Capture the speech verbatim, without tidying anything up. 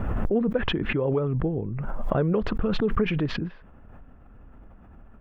All the better if you are well born. I am not a person of prejudices.